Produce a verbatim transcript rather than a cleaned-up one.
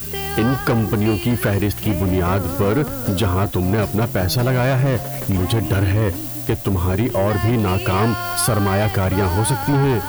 इन कंपनियों की फहरिस्त की बुनियाद पर जहां तुमने अपना पैसा लगाया है, मुझे डर है कि तुम्हारी और भी नाकाम सरमायाकारियां हो सकती हैं।